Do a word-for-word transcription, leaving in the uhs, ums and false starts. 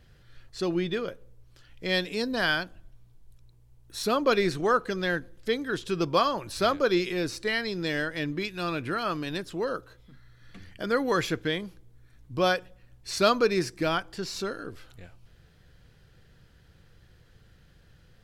So we do it. And in that, somebody's working their fingers to the bone. Somebody yeah. is standing there and beating on a drum, and it's work. And they're worshiping, but somebody's got to serve. Yeah.